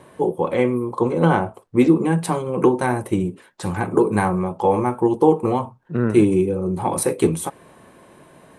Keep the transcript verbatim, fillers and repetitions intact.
Bộ của em có nghĩa là ví dụ nhá, trong Dota thì chẳng hạn đội nào mà có macro tốt đúng không? Ừm. Thì ờ, họ sẽ kiểm soát